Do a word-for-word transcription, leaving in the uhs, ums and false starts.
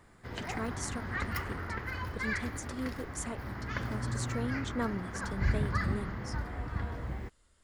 She tried to stop at her feet, but intensity of excitement caused a strange numbness to invade her limbs.